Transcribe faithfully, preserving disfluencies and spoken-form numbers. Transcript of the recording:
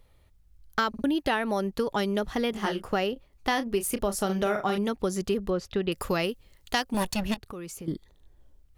আপুনি তাৰ মনটো অন্যফালে ঢাল খুৱাই তাক বেছি পছন্দৰ অন্য পজিটিভ বস্তু দেখুৱাই তাক মটিভেট কৰিছিল।